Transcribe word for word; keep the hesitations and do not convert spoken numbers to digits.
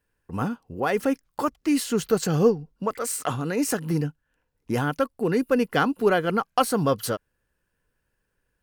मा वाइफाई कति सुस्त छ हौ, म त सहनै सक्दिनँ। यहाँ त कुनै पनि काम पुरा गर्न असम्भव छ।